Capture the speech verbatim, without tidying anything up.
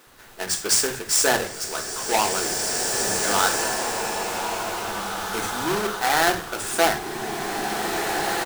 and specific settings like quality and driving. If you add effect